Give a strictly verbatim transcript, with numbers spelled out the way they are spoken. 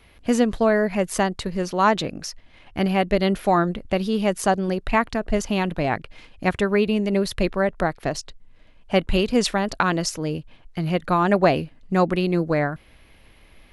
his employer had sent to his lodgings, and had been informed that he had suddenly packed up his handbag after reading the newspaper at breakfast, had paid his rent honestly, and had gone away, nobody knew where.